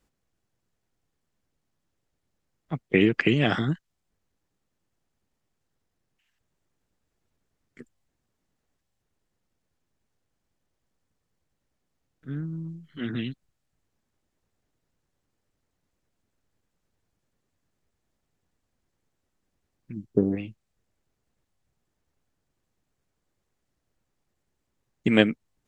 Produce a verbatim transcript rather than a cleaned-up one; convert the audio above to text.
Ok, ok, ajá. Mm, ujú. Ok. Y me,